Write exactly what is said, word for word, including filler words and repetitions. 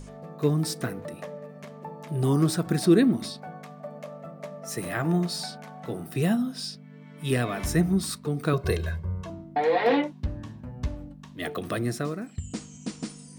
constante. No nos apresuremos. Seamos confiados y avancemos con cautela. ¿Me acompañas ahora?